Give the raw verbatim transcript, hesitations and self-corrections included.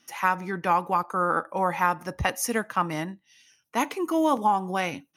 have your dog walker or have the pet sitter come in, that can go a long way.